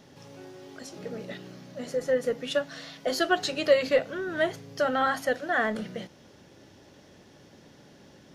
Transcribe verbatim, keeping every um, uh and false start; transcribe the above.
Así que miren, ese es el cepillo. Es súper chiquito y dije, mmm, esto no va a hacer nada en mis pestañas.